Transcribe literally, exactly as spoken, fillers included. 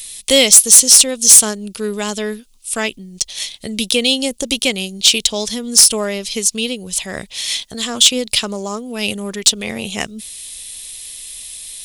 this, the sister of the sun grew rather frightened, and beginning at the beginning, she told him the story of his meeting with her, and how she had come a long way in order to marry him.